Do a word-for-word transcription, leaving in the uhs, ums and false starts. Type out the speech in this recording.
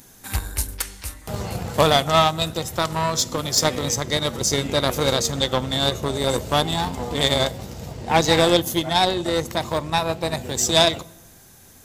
Hola, nuevamente estamos con Isaac Ben-Zaken, el presidente de la Federación de Comunidades Judías de España. Eh, ha llegado el final de esta jornada tan especial.